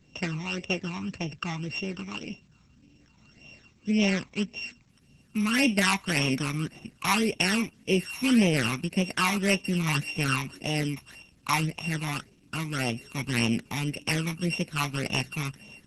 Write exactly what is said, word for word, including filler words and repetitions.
can hardly take a long time to call me see everybody. Yeah, it's my background. Um, I am is similar because I worked in hospitals and I have a, a leg problem, and I lived in Chicago after